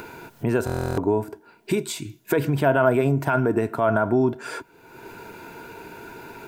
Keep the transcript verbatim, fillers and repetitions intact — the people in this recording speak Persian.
میزس گفت هیچی. فکر میکردم اگه این تن بدهکار نبود